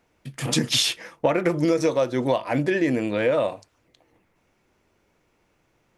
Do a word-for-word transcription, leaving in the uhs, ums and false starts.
갑자기 와르르 무너져 가지고 안 들리는 거예요.